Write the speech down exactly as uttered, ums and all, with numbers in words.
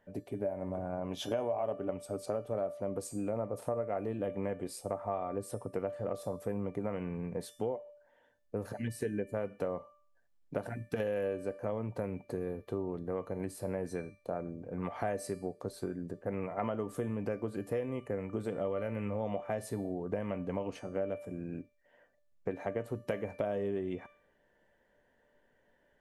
قد كده انا ما مش غاوي عربي لا مسلسلات ولا افلام، بس اللي انا بتفرج عليه الاجنبي الصراحه. لسه كنت داخل اصلا فيلم كده من اسبوع، الخميس اللي فات ده. دخلت ذا كاونتنت تو، اللي هو كان لسه نازل بتاع المحاسب، والقصة اللي كان عملوا فيلم ده جزء تاني. كان الجزء الأولاني إن هو محاسب ودايما دماغه شغالة في ال... في الحاجات، واتجه بقى